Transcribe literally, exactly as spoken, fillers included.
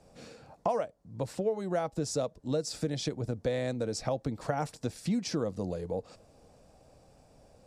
All right, before we wrap this up, let's finish it with a band that is helping craft the future of the label.